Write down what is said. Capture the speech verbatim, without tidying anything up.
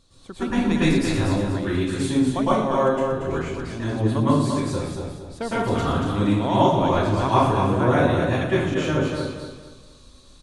Sir Piggy's kennel breeds assumes quite large proportions and was most successful, several times winning all the prizes offered on a variety of activity shows.